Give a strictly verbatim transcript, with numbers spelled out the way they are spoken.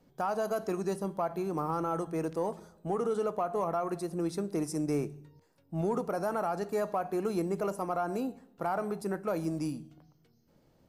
తాజాగా తెలుగుదేశం పార్టీ మహానాడు పేరుతో మూడు రోజుల పాటు హడావుడి చేసిన విషయం తెలిసిందే. మూడు ప్రధాన రాజకీయ పార్టీలు ఎన్నికల సమరాన్ని ప్రారంభించినట్లు అయ్యింది.